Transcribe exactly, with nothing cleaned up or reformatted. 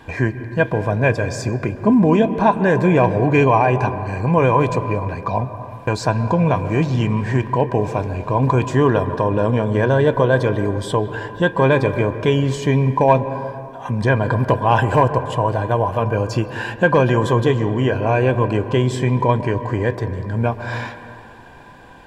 血一部分咧就係小便。咁每一 part 咧都有好幾個 item 嘅，咁我哋可以逐樣嚟講。由腎功能，如果驗血嗰部分嚟講，佢主要量度兩樣嘢啦，一個咧就尿素，一個咧就叫做肌酸酐。唔知係咪咁讀啊？如果我讀錯，大家話翻俾我知。一個尿素即係 urea 啦，一個叫肌酸酐叫 creatinine 咁樣。